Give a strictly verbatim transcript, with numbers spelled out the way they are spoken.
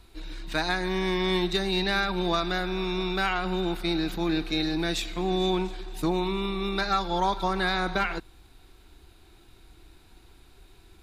فأنجيناه ومن معه في الفلك المشحون ثم أغرقنا بعد